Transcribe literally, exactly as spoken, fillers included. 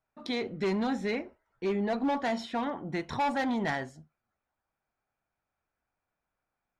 provoquer des nausées et une augmentation des transaminases.